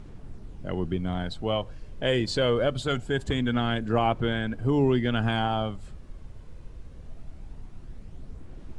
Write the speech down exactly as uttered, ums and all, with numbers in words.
That would be nice. Well, hey, so episode fifteen tonight, dropping. Who are we going to have?